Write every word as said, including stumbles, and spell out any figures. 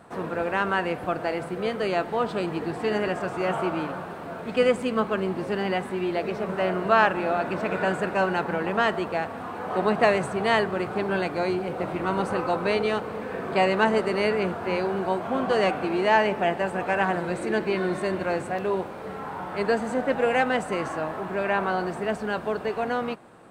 Es un programa de fortalecimiento y apoyo a instituciones de la sociedad civil. ¿Y qué decimos con instituciones de la civil? Aquellas que están en un barrio, aquellas que están cerca de una problemática, como esta vecinal, por ejemplo, en la que hoy este, firmamos el convenio, que además de tener este, un conjunto de actividades para estar cercanas a los vecinos, tienen un centro de salud. Entonces este programa es eso, un programa donde se le hace un aporte económico.